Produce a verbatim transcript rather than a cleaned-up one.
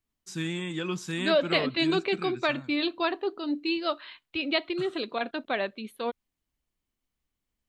Sí, ya lo sé, No, te- pero tengo tienes que que regresar. compartir el cuarto contigo. Ti- ya tienes el cuarto para ti solo.